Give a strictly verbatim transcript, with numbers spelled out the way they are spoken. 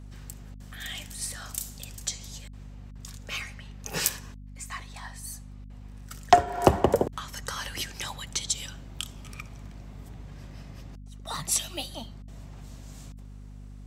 I'm so into you. Marry me. Is that a yes? Avocado, you know what to do. Sponsor me.